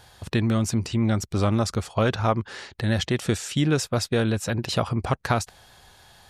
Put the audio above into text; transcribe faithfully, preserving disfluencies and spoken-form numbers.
auf den wir uns im Team ganz besonders gefreut haben, denn er steht für vieles, was wir letztendlich auch im Podcast